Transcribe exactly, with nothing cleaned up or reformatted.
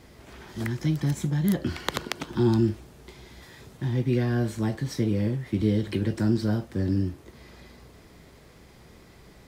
And I think that's about it. Um, I hope you guys liked this video. If you did, give it a thumbs up, and